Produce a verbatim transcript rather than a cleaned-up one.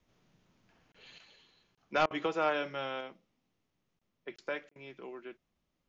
Now, because I am uh, expecting it over the